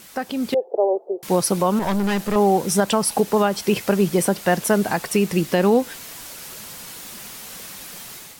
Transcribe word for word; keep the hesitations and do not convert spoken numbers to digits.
Takým tiež spôsobom. On najprv začal skupovať tých prvých desať percent akcií Twitteru.